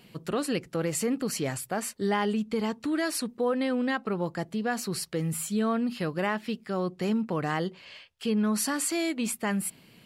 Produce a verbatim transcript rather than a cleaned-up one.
Otros lectores entusiastas, la literatura supone una provocativa suspensión geográfica o temporal que nos hace distanciar